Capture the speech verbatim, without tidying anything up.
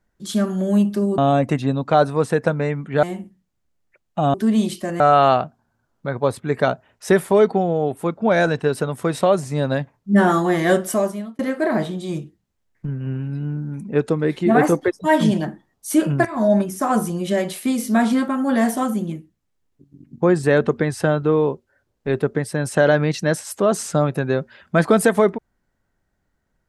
Tinha muito Ah, entendi. No caso, você também já. turista, né? Ah, como é que eu posso explicar? Você foi com, foi com ela, entendeu? Você não foi sozinha, né? Não, é, eu sozinha não teria coragem de ir. Hum, eu tô meio que. Ainda Eu tô mais, pensando. imagina, se Hum, para homem sozinho já é difícil, imagina para mulher sozinha. pois é, eu tô pensando. Eu tô pensando seriamente nessa situação, entendeu? Mas quando você foi.